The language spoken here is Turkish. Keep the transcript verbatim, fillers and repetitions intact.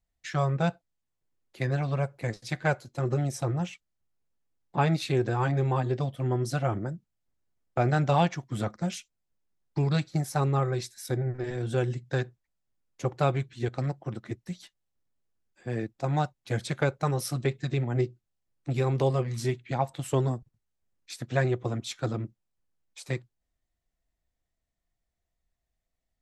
şu anda genel olarak gerçek hayatta tanıdığım insanlar aynı şehirde, aynı mahallede oturmamıza rağmen benden daha çok uzaklar. Buradaki insanlarla işte seninle özellikle çok daha büyük bir yakınlık kurduk ettik. Ee, ama gerçek hayattan asıl beklediğim hani yanımda olabilecek bir hafta sonu işte plan yapalım çıkalım. İşte